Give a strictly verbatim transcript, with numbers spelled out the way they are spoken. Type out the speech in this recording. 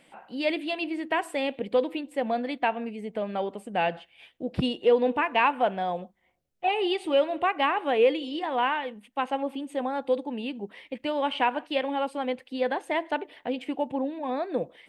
E ele vinha me visitar sempre. Todo fim de semana ele estava me visitando na outra cidade. O que eu não pagava, não. É isso, eu não pagava. Ele ia lá, passava o fim de semana todo comigo. Então eu achava que era um relacionamento que ia dar certo, sabe? A gente ficou por um ano.